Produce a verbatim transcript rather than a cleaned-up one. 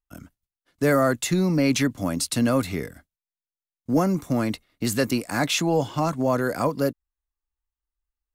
There are two major points to note here. One point is that the actual hot water outlet